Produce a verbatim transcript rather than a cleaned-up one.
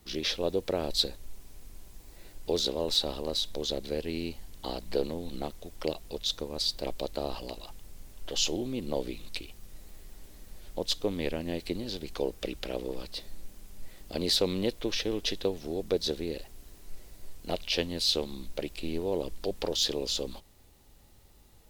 Vyšla do práce. Ozval sa hlas poza dverí a dnu nakukla ocková strapatá hlava. To sú mi novinky. Ocko mi raňajky nezvykol pripravovať. Ani som netušil, či to vôbec vie. Nadšene som prikývol a poprosil som.